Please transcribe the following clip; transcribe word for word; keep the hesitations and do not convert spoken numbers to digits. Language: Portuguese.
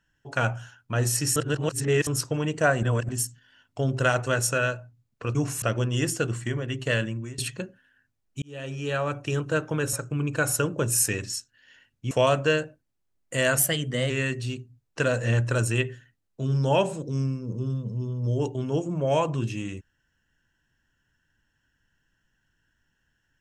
colocar, mas se não se comunicar, então eles contratam essa o protagonista do filme ali, que é a linguística, e aí ela tenta começar a comunicação com esses seres. E foda é essa ideia de tra- é, trazer um novo, um, um, um, mo- um novo modo de